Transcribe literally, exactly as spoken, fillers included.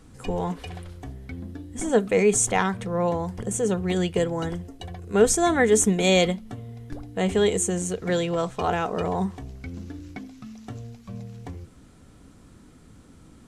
Cool. This is a very stacked roll. This is a really good one. Most of them are just mid, but I feel like this is a really well thought out roll.